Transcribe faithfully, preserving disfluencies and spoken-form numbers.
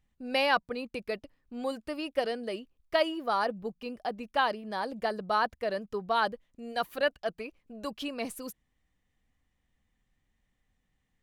ਮੈਂ ਆਪਣੀ ਟਿਕਟ ਮੁਲਤਵੀ ਕਰਨ ਲਈ ਕਈ ਵਾਰ ਬੁਕਿੰਗ ਅਧਿਕਾਰੀ ਨਾਲ ਗੱਲਬਾਤ ਕਰਨ ਤੋਂ ਬਾਅਦ ਨਫ਼ਰਤ ਅਤੇ ਦੁਖੀ ਮਹਿਸੂਸ